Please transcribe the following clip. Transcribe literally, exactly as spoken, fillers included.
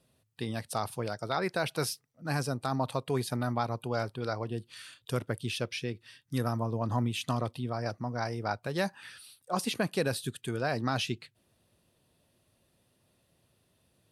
tények cáfolják az állítást. Ez nehezen támadható, hiszen nem várható el tőle, hogy egy törpe kisebbség nyilvánvalóan hamis narratíváját magáévá tegye. Azt is megkérdeztük tőle, egy másik